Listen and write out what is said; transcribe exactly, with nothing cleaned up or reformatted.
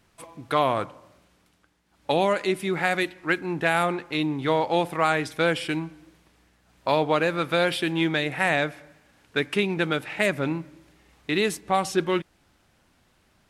God. Or if you have it written down in your authorized version, or whatever version you may have, the kingdom of heaven, it is possible